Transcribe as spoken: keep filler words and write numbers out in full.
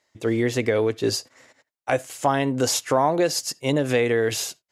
three years ago, which is I find the strongest innovators